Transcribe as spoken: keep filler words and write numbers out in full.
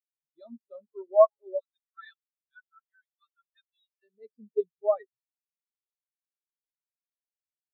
Young Stunfer walks along the trail. After hearing about the pit bulls, it makes him think twice.